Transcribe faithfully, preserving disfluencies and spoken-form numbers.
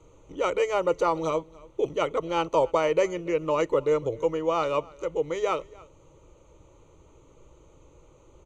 อยากได้งานประจำครับผมอยากทำงานต่อไปได้เงินเดือนน้อยกว่าเดิมผมก็ไม่ว่าครับแต่ผมไม่อยาก